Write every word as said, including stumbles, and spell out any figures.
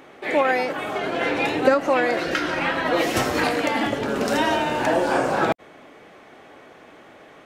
For it. Go for it.